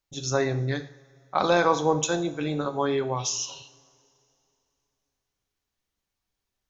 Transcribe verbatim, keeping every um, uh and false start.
wzajemnie, ale rozłączeni byli na mojej łasce.